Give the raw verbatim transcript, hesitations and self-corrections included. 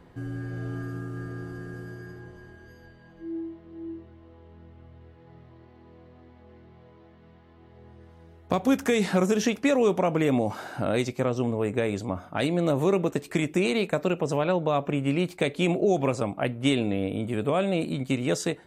Попыткой разрешить первую проблему этики разумного эгоизма, а именно выработать критерий, который позволял бы определить, каким образом отдельные индивидуальные интересы